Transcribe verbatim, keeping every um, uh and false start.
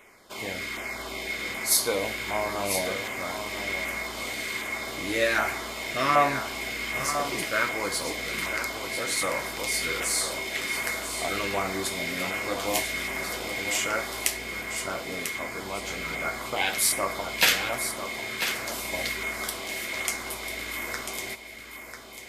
Yeah. Still, I don't know why. Yeah. Um, let's get these bad boys open. First off, what's this? I don't know why I'm using a nail clip off in the shirt. It's not really covered much, and I got crap stuck on it. Stuff on it.